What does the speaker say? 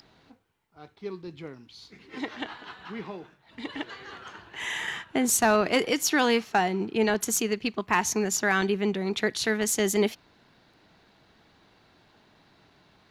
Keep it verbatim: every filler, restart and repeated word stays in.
uh, kill the germs. We hope. And so it, it's really fun, you know, to see the people passing this around even during church services. And if